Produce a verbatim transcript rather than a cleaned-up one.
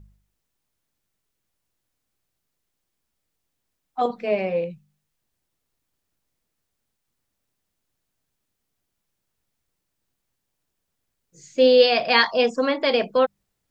Ok. Sí, eh, eh, eso me enteré